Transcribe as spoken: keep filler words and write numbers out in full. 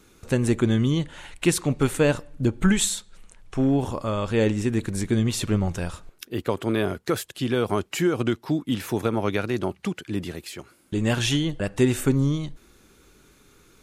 certaines économies, qu'est-ce qu'on peut faire de plus pour euh, réaliser des, des économies supplémentaires? Et quand on est un cost killer, un tueur de coûts, il faut vraiment regarder dans toutes les directions. L'énergie, la téléphonie,